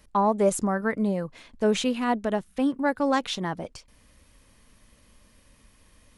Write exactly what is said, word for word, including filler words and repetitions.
All this Margaret knew, though she had but a faint recollection of it.